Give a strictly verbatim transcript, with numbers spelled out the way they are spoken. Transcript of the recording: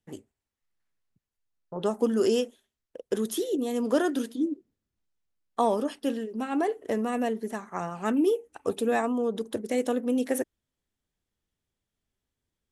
الموضوع كله ايه؟ روتين، يعني مجرد روتين. اه، رحت المعمل المعمل بتاع عمي، قلت له يا عمو الدكتور بتاعي طالب مني كذا